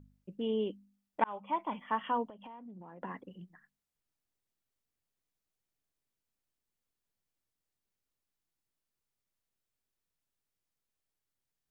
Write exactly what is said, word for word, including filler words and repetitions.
ที่เราแค่จ่ายค่าเข้าไปแค่หนึ่งร้อยบาทเองนะ